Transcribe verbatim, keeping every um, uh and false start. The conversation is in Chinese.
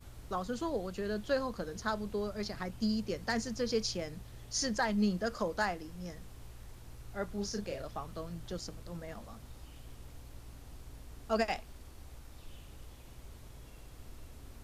老实说，我觉得最后可能差不多，而且还低一点，但是这些钱是在你的口袋里面，而不是给了房东你就什么都没有了。OK。